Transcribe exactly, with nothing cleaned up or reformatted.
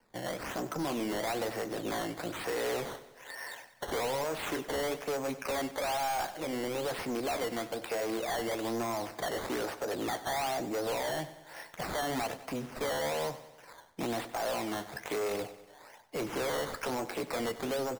eh, son como minerales ellos, ¿no? Entonces yo siempre que voy contra enemigos similares, ¿no? Porque hay, hay algunos parecidos por el mapa, llegó está un martillo y una espada, ¿no? Porque ellos como que cuando tú los